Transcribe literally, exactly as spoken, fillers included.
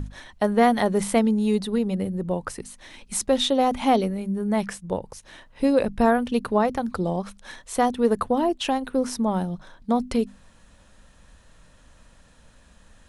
and then at the semi-nude women in the boxes, especially at Helena in the next box, who, apparently quite unclothed, sat with a quiet tranquil smile, not taking